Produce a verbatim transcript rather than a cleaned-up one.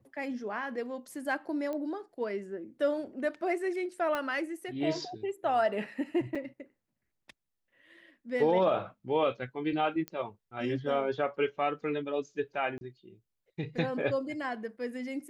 ficar enjoada, eu vou precisar comer alguma coisa. Então, depois a gente fala mais e você Isso. conta essa história. Boa, boa, tá combinado então. Aí eu já, Então, já preparo para lembrar os detalhes aqui. pronto, combinado. Depois a gente se